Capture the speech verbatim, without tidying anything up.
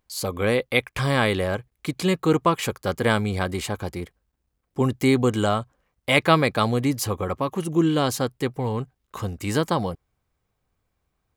सगळे एकठांय आयल्यार कितलें करपाक शकतात रे आमी ह्या देशाखातीर, पूण ते बदला एकामेकांमदीं झगडपाकूच गुल्ल आसात तें पळोवन खंती जाता मन.